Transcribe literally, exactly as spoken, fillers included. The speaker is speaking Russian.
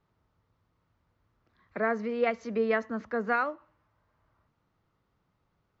разве я себе ясно сказал